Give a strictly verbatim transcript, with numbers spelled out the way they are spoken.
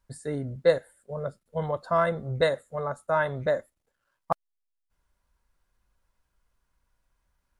We say Beth. One last, one more time, Beth. One last time, Beth.